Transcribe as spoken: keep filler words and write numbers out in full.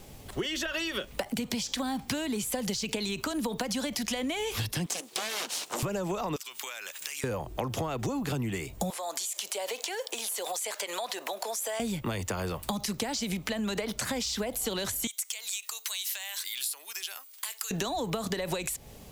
Oui, j'arrive. Bah, dépêche-toi un peu, les soldes de chez Caliéco ne vont pas durer toute l'année. T'inquiète pas, on va l'avoir notre poêle. D'ailleurs, on le prend à bois ou granulé? On va en discuter avec eux, ils seront certainement de bons conseils. Ouais, t'as raison. En tout cas, j'ai vu plein de modèles très chouettes sur leur site caliéco point f r. Ils sont où déjà? À Caudan, au bord de la voie express.